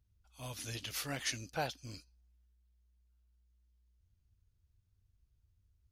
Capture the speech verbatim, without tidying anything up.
of the diffraction pattern.